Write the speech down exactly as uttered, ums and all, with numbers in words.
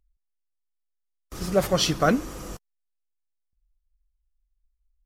Sebelah frangipane.